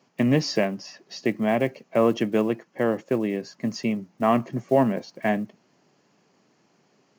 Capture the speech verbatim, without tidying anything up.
In this sense, stigmatic eligibilic paraphilias can seem nonconformist and